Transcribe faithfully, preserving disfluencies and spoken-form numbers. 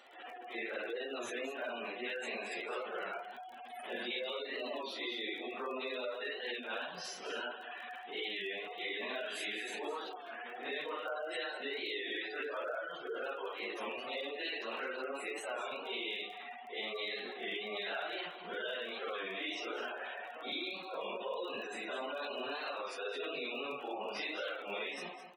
其實呢種平衡唔一定係嗰度啦，有種是compromiso de más y vienen artículos de importancia de prepararnos porque son gente, son personas que están en el, en el área, ¿verdad? El microbeneficio, ¿verdad? Y como todos necesitan una, una capacitación y un empujoncito, como dicen.